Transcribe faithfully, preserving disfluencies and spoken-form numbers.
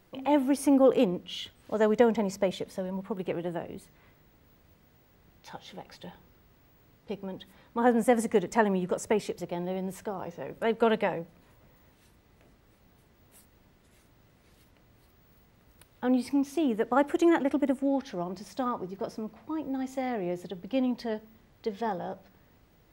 Every single inch, although we don't want any spaceships, so we'll probably get rid of those. Touch of extra pigment. My husband's ever so good at telling me you've got spaceships again, they're in the sky, so they've got to go. And you can see that by putting that little bit of water on to start with, you've got some quite nice areas that are beginning to develop